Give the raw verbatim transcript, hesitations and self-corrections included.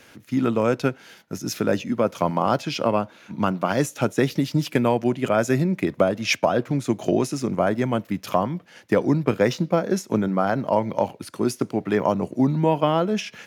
Viele Leute, das ist vielleicht überdramatisch, aber man weiß tatsächlich nicht genau, wo die Reise hingeht, weil die Spaltung so groß ist und weil jemand wie Trump, der unberechenbar ist und in meinen Augen auch das größte Problem auch noch unmoralisch,